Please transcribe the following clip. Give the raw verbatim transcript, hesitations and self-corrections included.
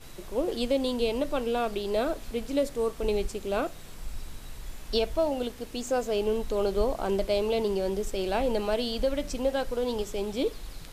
இருக்கும். இதை நீங்கள் என்ன பண்ணலாம் அப்படின்னா ஃப்ரிட்ஜில் ஸ்டோர் பண்ணி வச்சுக்கலாம். எப்போ உங்களுக்கு பீஸா செய்யணும்னு தோணுதோ அந்த டைமில் நீங்கள் வந்து செய்யலாம். இந்த மாதிரி இதை விட சின்னதாக கூட நீங்கள் செஞ்சு